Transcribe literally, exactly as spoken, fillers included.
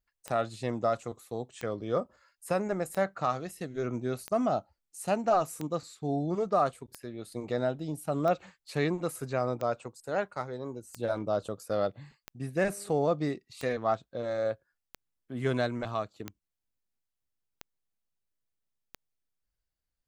Tercihim daha çok soğuk çay oluyor. Sen de mesela kahve seviyorum diyorsun ama sen de aslında soğuğunu daha çok seviyorsun. Genelde insanlar çayın da sıcağını daha çok sever, kahvenin de sıcağını daha çok sever. Bizde soğuğa bir şey var, e, yönelme hakim.